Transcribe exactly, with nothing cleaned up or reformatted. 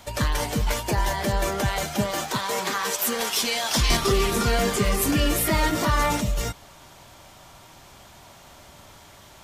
Please notice me, senpai.